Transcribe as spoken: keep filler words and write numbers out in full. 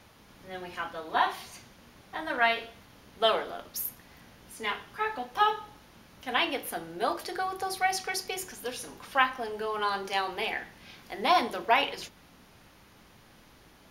And then we have the left and the right lower lobes. Snap, crackle, pop. Can I get some milk to go with those Rice Krispies? Because there's some crackling going on down there. And then the right is